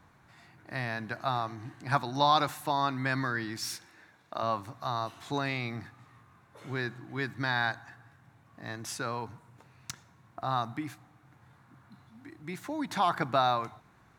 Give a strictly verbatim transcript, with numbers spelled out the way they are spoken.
and um, have a lot of fond memories of uh, playing with with Matt. And so, uh, be, before we talk about